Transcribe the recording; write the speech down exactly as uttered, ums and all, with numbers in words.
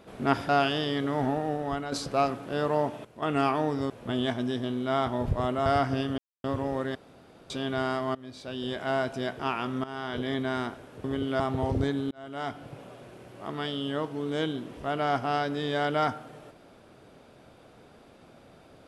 نستعينه ونستغفره ونعوذ. من يهده الله فلا مضل له من شرور أنفسنا ومن سيئات أعمالنا لا مضل له ومن يضلل فلا هادي له.